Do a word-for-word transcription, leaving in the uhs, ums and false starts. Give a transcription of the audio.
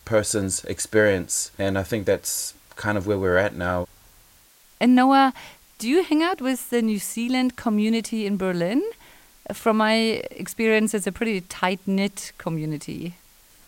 person's experience. And I think that's kind of where we're at now. And Noah, do you hang out with the New Zealand community in Berlin? From my experience, it's a pretty tight-knit community.